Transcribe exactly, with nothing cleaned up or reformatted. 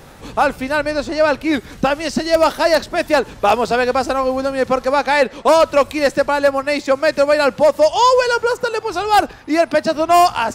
Al final Medo se lleva el kill. También se lleva High Special. Vamos a ver qué pasa en Widomi porque va a caer. Otro kill este para Lemon Nation. Metro va a ir al pozo. ¡Oh! El aplasta le puede salvar. Y el pechazo no.